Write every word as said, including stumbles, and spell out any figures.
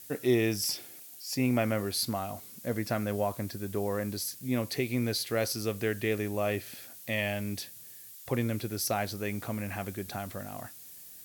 is seeing my members smile every time they walk into the door, and just, you know, taking the stresses of their daily life and putting them to the side so they can come in and have a good time for an hour.